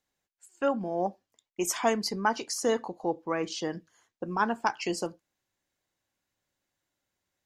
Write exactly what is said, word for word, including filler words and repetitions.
Fillmore is home to Magic Circle Corporation, the manufacturers of